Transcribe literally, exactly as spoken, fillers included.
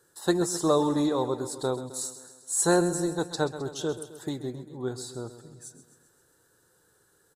Finger slowly over the stones, sensing her temperature, feeling with her feet.